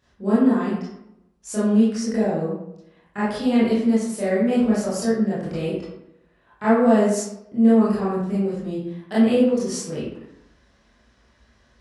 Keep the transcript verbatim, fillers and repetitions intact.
One night, some weeks ago, I can, if necessary, make myself certain of the date, I was, no uncommon thing with me, unable to sleep.